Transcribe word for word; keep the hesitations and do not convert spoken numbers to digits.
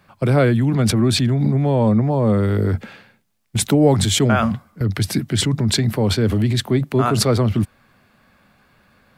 Og det har julemanden så vil du sige, nu, nu må, nu må øh, en stor organisation ja. beslutte nogle ting for os her, for vi kan sgu ikke både koncentrere os om at spille